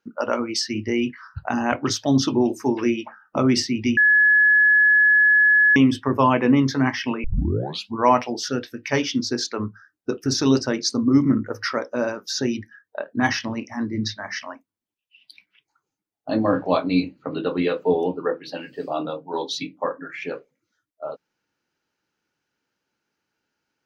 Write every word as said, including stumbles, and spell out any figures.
at O E C D, uh, responsible for the O E C D schemes, provide an internationally varietal certification system that facilitates the movement of tra- uh, seed uh, nationally and internationally. I'm Mark Watney from the W F O, the representative on the World Seed Partnership.